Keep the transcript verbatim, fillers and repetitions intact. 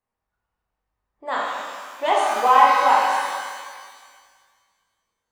Now, press Y twice.